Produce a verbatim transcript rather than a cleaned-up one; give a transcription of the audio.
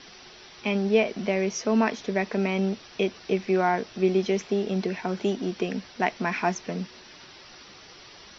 and yet there is so much to recommend it if you are religiously into healthy eating, like my husband.